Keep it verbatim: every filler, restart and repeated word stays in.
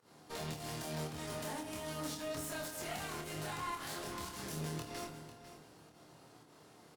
Они уже совсем не так.